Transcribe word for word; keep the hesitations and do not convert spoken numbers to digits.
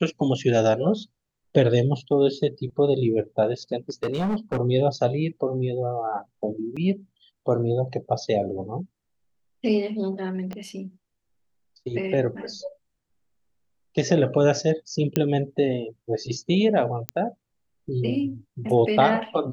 nosotros como ciudadanos perdemos todo ese tipo de libertades que antes teníamos por miedo a salir, por miedo a convivir, por miedo a que pase algo, ¿no? Sí, definitivamente sí. Sí, Pero pero bueno, pues, ¿qué se le puede hacer? Simplemente resistir, aguantar y sí, votar esperar. cuando